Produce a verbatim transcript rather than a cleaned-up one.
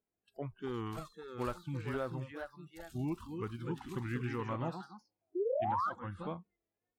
Donc, euh, pour l'action que j'ai eue avant, ou autre, bah dites-vous que comme j'ai eu les jours en avance, et merci encore une fois,